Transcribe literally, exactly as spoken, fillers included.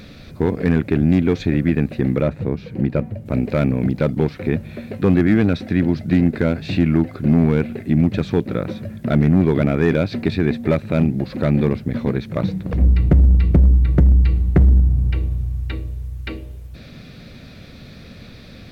en el que el Nilo se divide en cien brazos, mitad pantano, mitad bosque, donde viven las tribus Dinka, Shilluk, Nuer y muchas otras, a menudo ganaderas que se desplazan buscando los mejores pastos.